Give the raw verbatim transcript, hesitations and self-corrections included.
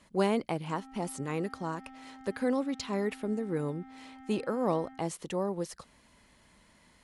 When, at half past nine o'clock, the colonel retired from the room, the Earl, as the door was closed,